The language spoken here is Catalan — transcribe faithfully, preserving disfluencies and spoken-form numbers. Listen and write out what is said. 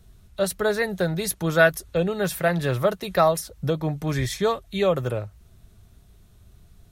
Es presenten disposats en unes franges verticals de composició i ordre.